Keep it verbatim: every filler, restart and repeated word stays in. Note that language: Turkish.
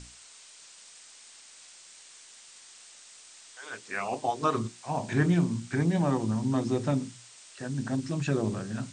Evet ya, onlar ama premium premium arabalar. Onlar zaten kendini kanıtlamış arabalar ya.